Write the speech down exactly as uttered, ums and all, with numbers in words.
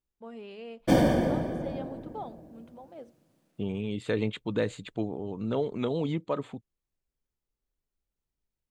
morrer. Nossa, seria muito bom, muito bom mesmo. Sim, e se a gente pudesse, tipo, não, não ir para o futuro.